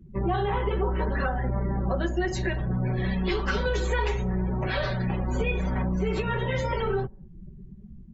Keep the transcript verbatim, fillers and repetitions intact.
Ya nerede bu kadın? Odasına çıkarın. Ya konuşsanız. Siz, siz gördünüz mü onu?